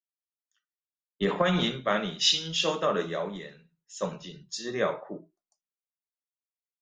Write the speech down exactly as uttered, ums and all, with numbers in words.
也欢迎把你新收到的谣言送进资料库。